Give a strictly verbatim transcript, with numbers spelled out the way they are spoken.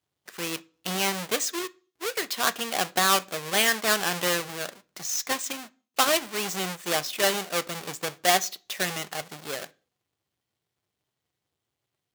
And this week, we are talking about the land down under. We are discussing five reasons the Australian Open is the best tournament of the year.